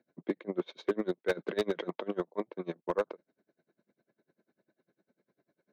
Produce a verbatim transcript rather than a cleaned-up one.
pikendusse sõlminud peatreener Antonio Conte näeb Moratat